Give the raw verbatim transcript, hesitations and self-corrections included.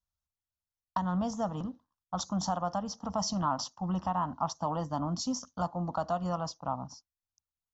En el mes d'abril, els conservatoris professionals publicaran als taulers d'anuncis la convocatòria de les proves.